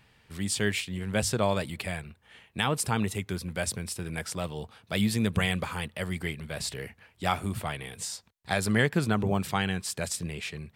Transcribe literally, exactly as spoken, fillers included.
researched, and you've invested all that you can. Now it's time to take those investments to the next level by using the brand behind every great investor, Yahoo Finance. As America's number one finance destination,